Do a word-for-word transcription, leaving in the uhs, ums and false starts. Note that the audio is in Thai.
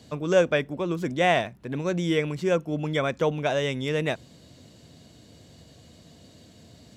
ตอนกูเลิกไปกูก็รู้สึกแย่แต่มันก็ดีเองมึงเชื่อกูมึงอย่ามาจมกับอะไรอย่างนี้เลยเนี่ย